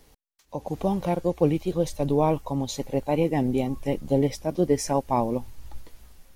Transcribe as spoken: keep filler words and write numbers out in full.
Ocupó un cargo político estadual como secretaria de Ambiente del estado de São Paulo.